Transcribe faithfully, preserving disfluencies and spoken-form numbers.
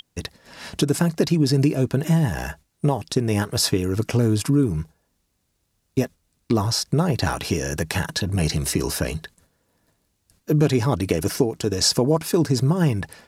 to the fact that he was in the open air, not in the atmosphere of a closed room. Yet last night out here the cat had made him feel faint. But he hardly gave a thought to this, for what filled his mind